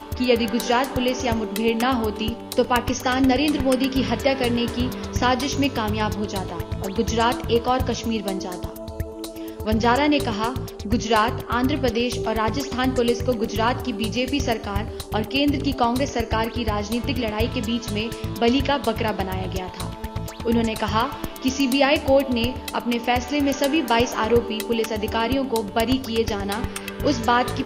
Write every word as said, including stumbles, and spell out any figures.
कि यदि गुजरात पुलिस या मुठभेड़ न होती तो पाकिस्तान नरेंद्र मोदी की हत्या करने की साजिश में कामयाब हो जाता और गुजरात एक और कश्मीर बन जाता। वंजारा ने कहा, गुजरात, आंध्र प्रदेश और राजस्थान पुलिस को गुजरात की बीजेपी सरकार और केंद्र की कांग्रेस सरकार की राजनीतिक लड़ाई के बीच में बलि का बकरा बनाया गया था। उन्होंने कहा कि सीबीआई कोर्ट ने अपने फैसले में सभी बाईस आरोपी पुलिस अधिकारियों को बरी किए जाना उस बात की